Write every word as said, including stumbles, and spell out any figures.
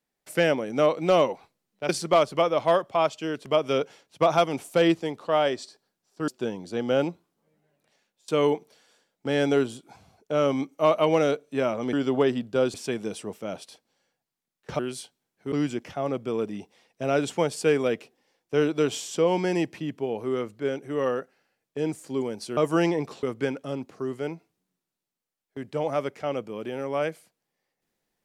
family. No, no. That's it's about. It's about the heart posture. It's about the. It's about having faith in Christ through things. Amen. So, man, there's. Um, I, I want to. Yeah, let me through the way he does say this real fast. Covers who lose accountability, and I just want to say, like, there, there's so many people who have been who are influencers, covering and who have been unproven, who don't have accountability in their life.